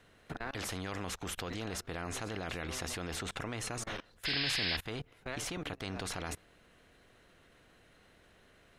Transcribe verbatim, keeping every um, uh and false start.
El Señor nos custodia en la esperanza de la realización de sus promesas, firmes en la fe y siempre atentos a las